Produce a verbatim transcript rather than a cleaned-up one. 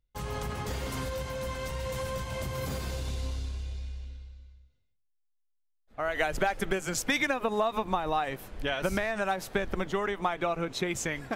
All right, guys, back to business. Speaking of the love of my life, yes. the man that I've spent the majority of my adulthood chasing,